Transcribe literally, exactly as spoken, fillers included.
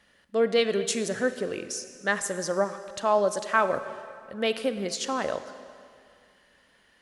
Lord David would choose a Hercules, massive as a rock, tall as a tower, and make him his child.